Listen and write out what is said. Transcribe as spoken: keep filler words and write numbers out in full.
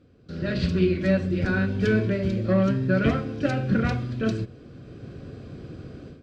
Der Spiel wär's die andere Weh und der Runtertropft das